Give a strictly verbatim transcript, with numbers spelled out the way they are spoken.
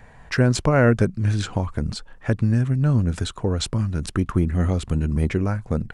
transpired that Missus Hawkins had never known of this correspondence between her husband and Major Lackland,